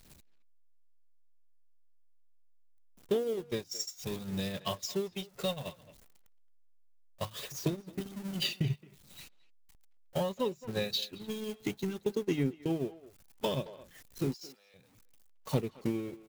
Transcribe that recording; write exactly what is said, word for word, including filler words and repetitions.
そうですね、遊びか。遊びあ、そうですね、趣味的なことで言うと、まあ、そうですね、軽く